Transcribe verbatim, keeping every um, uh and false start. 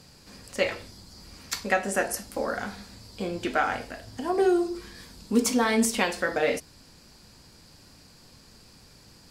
So yeah, I got this at Sephora in Dubai, but I don't know which lines transfer, but it's